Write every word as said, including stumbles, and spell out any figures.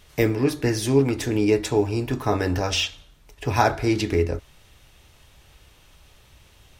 امروز به زور میتونی یه توهین تو کامنتاش تو هر پیجی پیدا.